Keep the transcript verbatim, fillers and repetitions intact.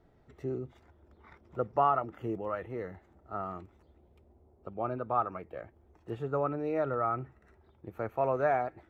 to the bottom cable right here. Um, the one in the bottom right there. This is the one in the aileron. If I follow that,